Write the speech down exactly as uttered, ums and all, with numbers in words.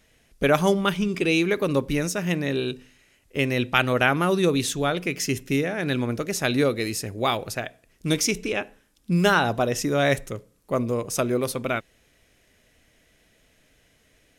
Pero es aún más increíble cuando piensas en el, en el panorama audiovisual que existía en el momento que salió, que dices, wow, o sea, no existía nada parecido a esto cuando salió Los Sopranos.